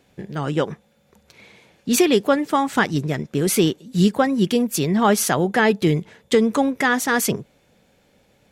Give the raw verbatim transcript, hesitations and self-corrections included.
內容。以色列軍方發言人表示，以軍已經展開首階段進攻加沙城